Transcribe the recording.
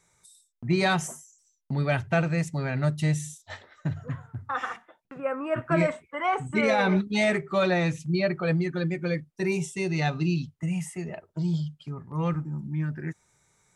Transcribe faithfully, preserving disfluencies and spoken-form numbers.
Días, muy buenas tardes, muy buenas noches. Día miércoles trece. Día miércoles, miércoles, miércoles, miércoles trece de abril. trece de abril, qué horror, Dios mío, trece.